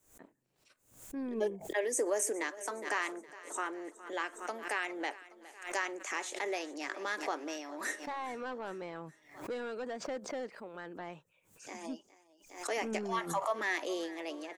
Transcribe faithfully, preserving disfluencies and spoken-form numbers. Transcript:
เรารู้สึกว่าสุนัขต้องการความรักต้องการแบบการทัชอะไรเงี้ยมากกว่าแมวใช่มากกว่าแมวแมวมันก็จะเชิดเชิดของมันไปใช่เขาอยากจะอ้อนเขาก็มาเองอะไรเงี้ย